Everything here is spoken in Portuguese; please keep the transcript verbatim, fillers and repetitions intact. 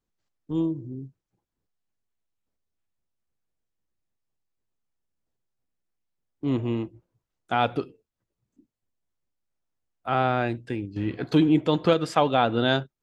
Uhum. Uhum. Ah, tu... ah, entendi. Tu- então tu é do salgado, né?